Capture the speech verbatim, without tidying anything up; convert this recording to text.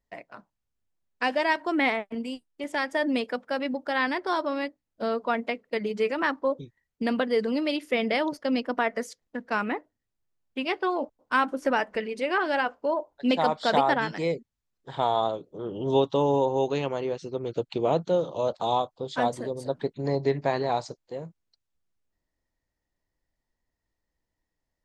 जाएगा। अगर आपको मेहंदी के साथ साथ मेकअप का भी बुक कराना है तो आप हमें कांटेक्ट कर लीजिएगा, मैं आपको नंबर दे दूंगी, मेरी फ्रेंड है, उसका मेकअप आर्टिस्ट का काम है, ठीक है, तो आप उससे बात कर लीजिएगा अगर आपको अच्छा, आप मेकअप का भी शादी कराना के, है। हाँ वो तो हो गई हमारी वैसे तो मेकअप की बात। और आप शादी अच्छा के अच्छा। मतलब कितने दिन पहले आ सकते हैं?